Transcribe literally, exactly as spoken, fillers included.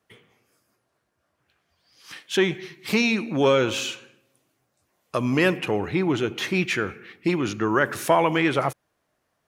See, he was a mentor. He was a teacher. He was a director. Follow me as I